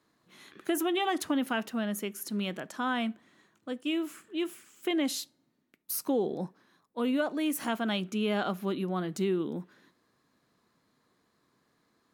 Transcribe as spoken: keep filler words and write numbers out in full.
Because when you're like twenty-five, twenty-six, to me at that time, like you've you've finished school, or you at least have an idea of what you want to do.